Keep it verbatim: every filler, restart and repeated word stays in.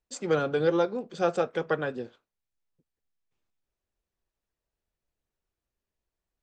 Terus gimana? Denger lagu saat-saat kapan aja?